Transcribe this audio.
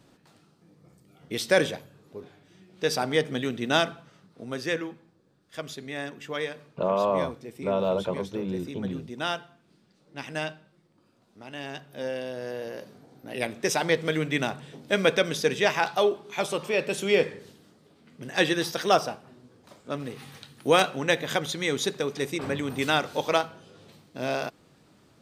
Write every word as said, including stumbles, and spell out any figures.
يسترجع تسعمائة مليون دينار وما زالوا خمسمائة وشويه خمسمائة وثلاثين لا لا خمسمائة وثلاثين مليون دينار. نحن معناها آه يعني تسعمائة مليون دينار اما تم استرجاعها او حصلت فيها تسويات من اجل استخلاصها فهمني. وهناك خمسمائة وستة وثلاثين مليون دينار اخرى آه